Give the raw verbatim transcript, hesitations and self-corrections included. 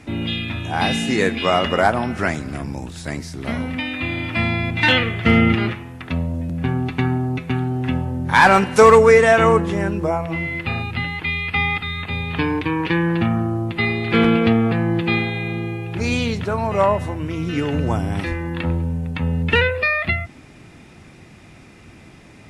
I see it, brother, but I don't drink no more, thanks the Lord. I done throwed away that old gin bottle. Please don't offer me your wine.